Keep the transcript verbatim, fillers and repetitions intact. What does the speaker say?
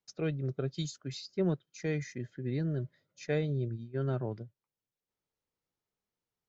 построить демократическую систему, отвечающую суверенным чаяниям ее народа.